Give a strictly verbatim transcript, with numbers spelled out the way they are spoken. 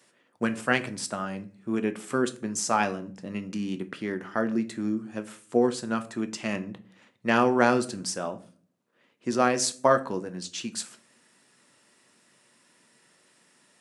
When Frankenstein, who had at first been silent, and indeed appeared hardly to have force enough to attend, now roused himself, his eyes sparkled and his cheeks